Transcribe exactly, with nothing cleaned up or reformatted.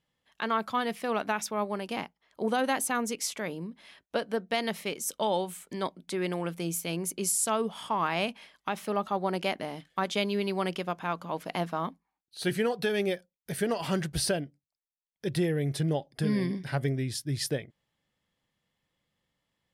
And I kind of feel like that's where I want to get. Although that sounds extreme, but the benefits of not doing all of these things is so high, I feel like I want to get there. I genuinely want to give up alcohol forever. So if you're not doing it, if you're not one hundred percent adhering to not doing, mm. having these these things,